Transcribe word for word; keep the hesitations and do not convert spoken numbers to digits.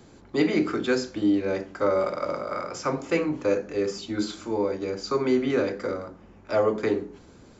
maybe it could just be like uh something that is useful I guess so maybe like a aeroplane